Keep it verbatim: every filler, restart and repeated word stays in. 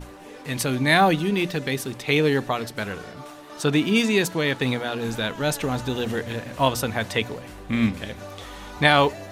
And so now you need to basically tailor your products better to them. So the easiest way of thinking about it is that restaurants deliver, all of a sudden have takeaway. Mm. Okay. Now,